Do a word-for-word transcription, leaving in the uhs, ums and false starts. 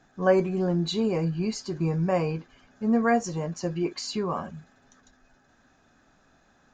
Lady Lingiya used to be a maid in the residence of Yixuan.